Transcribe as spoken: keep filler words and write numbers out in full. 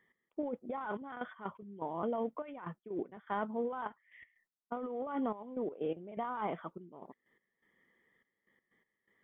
พูดยากมากค่ะคุณหมอเราก็อยากอยู่นะคะเพราะว่าเรารู้ว่าน้องอยู่เองไม่ได้ค่ะคุณหมอ